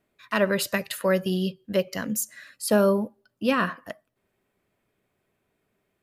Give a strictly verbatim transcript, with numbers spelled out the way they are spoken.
out of respect for the victims. So yeah.